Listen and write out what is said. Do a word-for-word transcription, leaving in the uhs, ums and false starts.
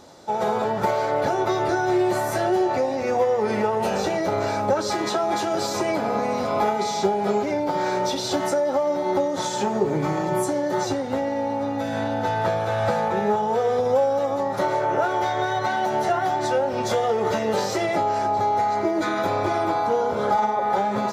可不可以赐给我勇气，大声唱出心里的声音，其实最后不属于自己。哦，啦啦啦啦，调整着呼吸。